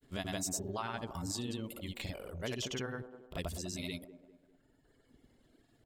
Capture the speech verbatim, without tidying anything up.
events live on Zoom. You can register by visiting